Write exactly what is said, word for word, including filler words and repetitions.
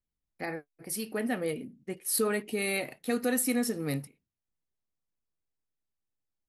Claro que sí, cuéntame de, sobre qué, qué autores tienes en mente.